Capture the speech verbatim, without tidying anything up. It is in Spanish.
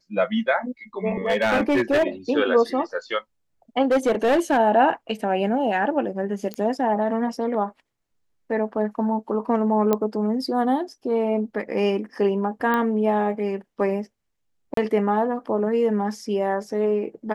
la vida que como era antes del inicio de la civilización. El desierto del Sahara estaba lleno de árboles, el desierto del Sahara era una selva, pero pues como, como lo que tú mencionas, que el clima cambia, que pues el tema de los polos y demás sí hace